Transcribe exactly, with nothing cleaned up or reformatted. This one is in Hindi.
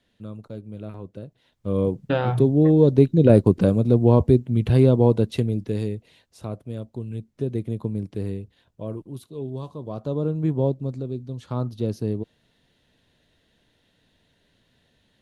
नाम का एक मेला होता है। अच्छा। अ, तो वो देखने लायक होता है, मतलब वहाँ पे मिठाइयाँ बहुत अच्छे मिलते हैं, साथ में आपको नृत्य देखने को मिलते हैं। और उसका वहाँ का वातावरण भी बहुत मतलब एकदम शांत जैसे है।